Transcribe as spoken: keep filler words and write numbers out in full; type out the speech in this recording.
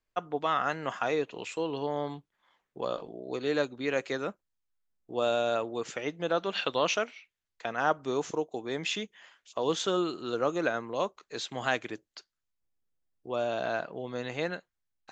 حكوا بقى عنه حقيقة أصولهم و... وليلة كبيرة كده. و... وفي عيد ميلاده الحداشر كان قاعد بيفرك وبيمشي، فوصل لراجل عملاق اسمه هاجريد. و... ومن هنا